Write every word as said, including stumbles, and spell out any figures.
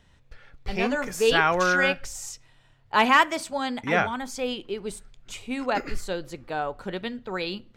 Pink, Another vape sour. Tricks. I had this one, yeah. I want to say it was two episodes ago. Could have been three.